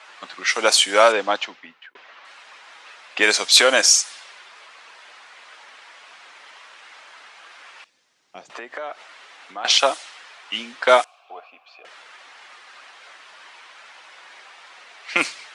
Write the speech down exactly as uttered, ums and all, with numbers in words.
construyó la ciudad de Machu Picchu. ¿Quieres opciones? Azteca, maya, inca o egipcia.